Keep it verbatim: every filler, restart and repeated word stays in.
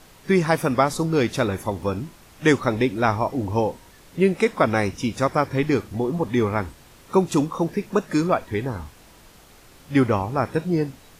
Tuy hai phần ba số người trả lời phỏng vấn đều khẳng định là họ ủng hộ, nhưng kết quả này chỉ cho ta thấy được mỗi một điều rằng công chúng không thích bất cứ loại thuế nào. Điều đó là tất nhiên,